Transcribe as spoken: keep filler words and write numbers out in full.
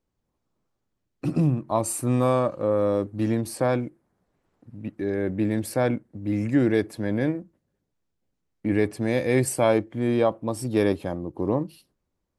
Aslında e, bilimsel bi- e, bilimsel bilgi üretmenin üretmeye ev sahipliği yapması gereken bir kurum.